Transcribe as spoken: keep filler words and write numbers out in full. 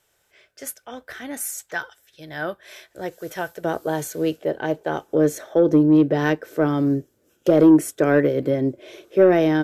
just all kind of stuff, you know, like we talked about last week that I thought was holding me back from getting started. And here I am